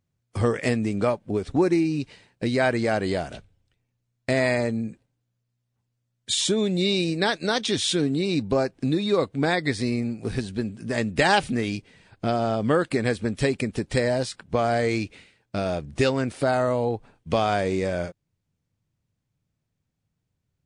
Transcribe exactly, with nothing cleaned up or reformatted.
her ending up with Woody, yada, yada, yada. And Soon-Yi, not not just Soon-Yi, but New York Magazine has been, and Daphne uh, Merkin has been taken to task by uh, Dylan Farrow, by uh,